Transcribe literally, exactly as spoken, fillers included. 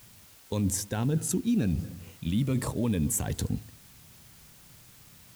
Und damit zu Ihnen, liebe Kronenzeitung.